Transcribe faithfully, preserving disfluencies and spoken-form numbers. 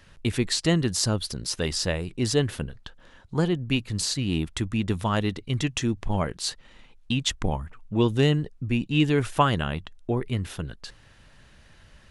If extended substance, they say, is infinite, let it be conceived to be divided into two parts. Each part will then be either finite or infinite.